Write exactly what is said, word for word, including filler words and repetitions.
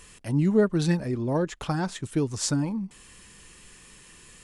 and you represent a large class who feel the same?